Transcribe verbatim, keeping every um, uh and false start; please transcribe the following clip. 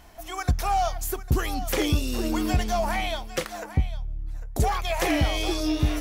You in the club, Supreme Team. We finna go ham. Quack ham.